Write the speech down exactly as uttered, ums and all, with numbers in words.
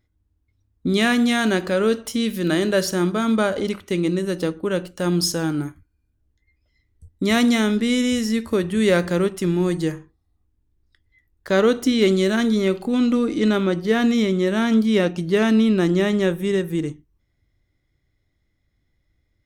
Nyanya na karoti vinaenda sambamba ili kutengeneza chakula kitamu sana. Nyanya mbili ziko juu ya karoti moja. Karoti yenye rangi nyekundu ina majani yenye rangi ya kijani na nyanya vile vile.